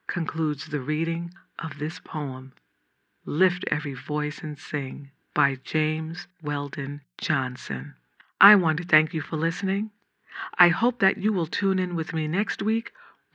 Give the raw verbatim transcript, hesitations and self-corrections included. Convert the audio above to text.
concludes the reading of this poem, Lift Every Voice and Sing, by James Weldon Johnson. I want to thank you for listening. I hope that you will tune in with me next week